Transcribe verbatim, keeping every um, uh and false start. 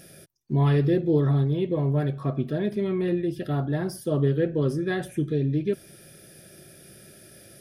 مائده برهانی به عنوان کاپیتان تیم ملی که قبلا سابقه بازی در سوپرلیگ